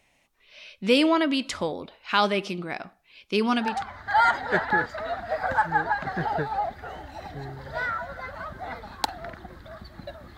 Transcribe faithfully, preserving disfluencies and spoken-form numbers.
They want to be told how they can grow. They want to be told.